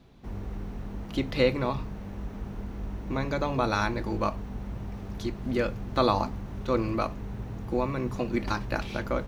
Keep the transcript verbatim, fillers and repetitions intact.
กิฟเทคเนาะมันก็ต้องบาลานซ์เนี่ยกูแบบกิฟเยอะตลอดจนแบบกูว่ามันคงอึดอัดอะแล้วก็